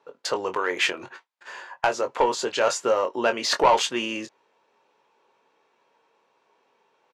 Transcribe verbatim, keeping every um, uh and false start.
to liberation, as opposed to just the let me squelch these